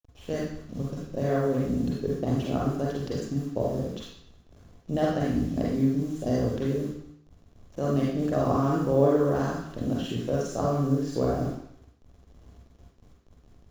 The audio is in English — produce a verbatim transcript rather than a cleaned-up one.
fit with a fair wind who venture on such a distant voyage. Nothing that you can say will do. They'll make me go on board a raft unless you first solemnly swear.